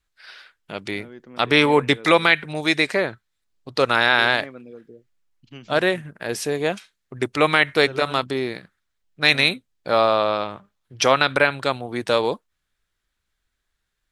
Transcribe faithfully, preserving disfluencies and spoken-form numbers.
अभी अभी तो मैं अभी देखना ही वो बंद कर दिया। डिप्लोमेट मूवी देखे, वो तो नया देखना है। ही बंद कर अरे दिया। ऐसे क्या, डिप्लोमेट तो एकदम सलमान। अभी, नहीं नहीं, हाँ। जॉन अब्राहम का मूवी था वो।